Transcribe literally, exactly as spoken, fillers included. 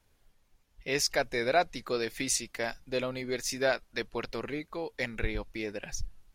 Es catedrático de Física de la Universidad de Puerto Rico en Río Piedras.